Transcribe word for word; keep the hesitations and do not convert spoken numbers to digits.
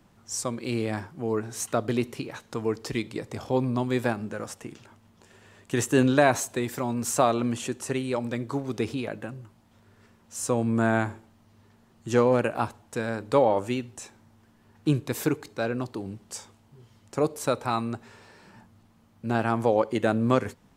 som är vår stabilitet och vår trygghet. Det är honom vi vänder oss till. Kristin läste ifrån psalm tjugotre om den gode herden som gör att David inte fruktar något ont. Trots att han, när han var i den mörka